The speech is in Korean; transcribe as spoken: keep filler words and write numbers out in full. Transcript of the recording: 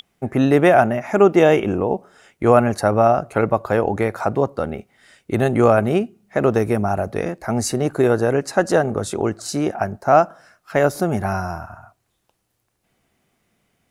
빌립의 아내 헤로디아의 일로 요한을 잡아 결박하여 옥에 가두었더니 이는 요한이 헤로데에게 말하되 당신이 그 여자를 차지한 것이 옳지 않다 하였음이라.